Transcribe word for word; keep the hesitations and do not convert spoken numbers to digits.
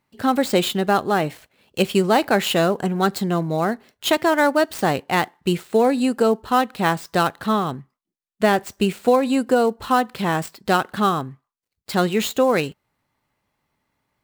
conversation about life. If you like our show and want to know more, check out our website at before you go podcast dot com. That's before you go podcast dot com. Tell your story.